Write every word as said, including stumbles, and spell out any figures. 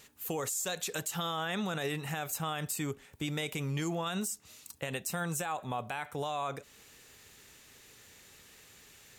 for such a time when I didn't have time to be making new ones. And it turns out my backlog